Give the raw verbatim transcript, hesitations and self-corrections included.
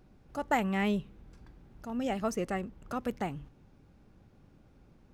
ก็แต่งไงก็ไม่อยากให้เขาเสียใจก็ไปแต่ง